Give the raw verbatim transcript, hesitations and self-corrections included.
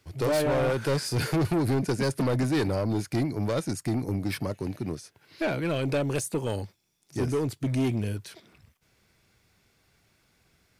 Das war, war ja das, wo wir uns das erste Mal gesehen haben. Es ging um was? Es ging um Geschmack und Genuss. Ja, genau, in deinem Restaurant sind yes. wir uns begegnet.